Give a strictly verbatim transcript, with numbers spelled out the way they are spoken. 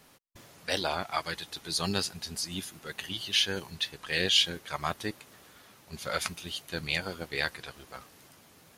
Weller arbeitete besonders intensiv über griechische und hebräische Grammatik und veröffentlichte mehrere Werke darüber.